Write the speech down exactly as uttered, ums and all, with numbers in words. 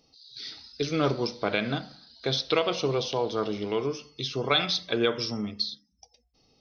És un arbust perenne que es troba sobre sòls argilosos i sorrencs a llocs humits.